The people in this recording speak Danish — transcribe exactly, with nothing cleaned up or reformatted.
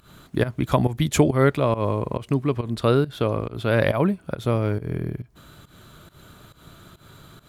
ja, vi kommer forbi to hurdler og, og snubler på den tredje, så, så jeg er ærgerlig. Altså, øh,